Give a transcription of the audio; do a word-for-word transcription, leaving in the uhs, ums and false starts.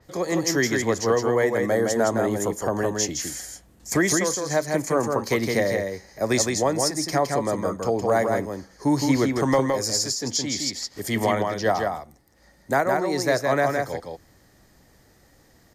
Intrigue is what drove away the mayor's nominee for permanent chief. Three sources have confirmed for K D K at least one city council member told Ragland who he would promote as assistant chief if he wanted the job. Not only is that unethical,